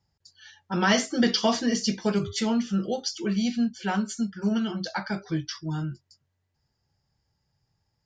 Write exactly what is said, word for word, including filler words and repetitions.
Am meisten betroffen ist die Produktion von Obst, Oliven, Pflanzen, Blumen und Ackerkulturen.